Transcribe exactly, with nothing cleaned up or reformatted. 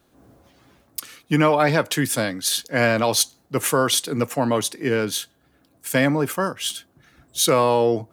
You know, I have two things, and I'll, the first and the foremost is family first. So